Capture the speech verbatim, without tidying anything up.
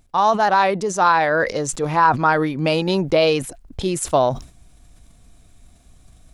All that I desire is to have my remaining days peaceful.